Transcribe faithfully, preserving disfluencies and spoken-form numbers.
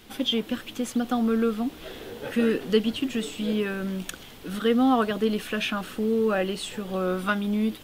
En fait, j'ai percuté ce matin en me levant que d'habitude je suis euh, vraiment à regarder les flash infos, à aller sur euh, vingt minutes